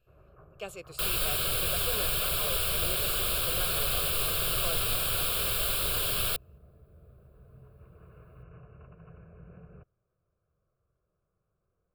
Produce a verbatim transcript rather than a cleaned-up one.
käsitys siitä, että mitä sun mielestä on oikein, niin miten se sitten lähellä on oikein.